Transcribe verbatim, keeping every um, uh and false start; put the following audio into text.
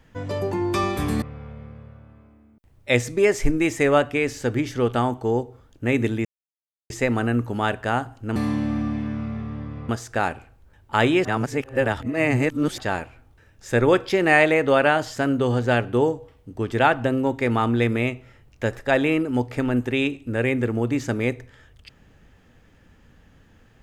S B S Hindi सेवा के सभी श्रोताओं को नई दिल्ली से मनन कुमार का नमस्कार। आइए नमस्कार। सर्वोच्च न्यायालय द्वारा सन दो हज़ार दो गुजरात दंगों के मामले में तत्कालीन मुख्यमंत्री नरेंद्र मोदी समेत